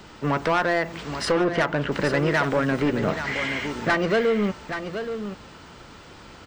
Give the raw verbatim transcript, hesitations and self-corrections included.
Următoare, soluția pentru prevenirea îmbolnăvirilor. La nivelul, la nivelul